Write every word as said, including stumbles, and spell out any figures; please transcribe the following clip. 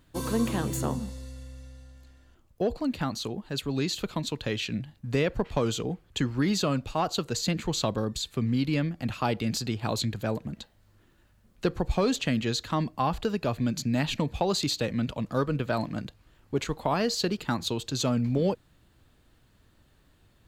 Auckland Council. Auckland Council has released for consultation their proposal to rezone parts of the central suburbs for medium and high-density housing development. The proposed changes come after the government's national policy statement on urban development, which requires city councils to zone more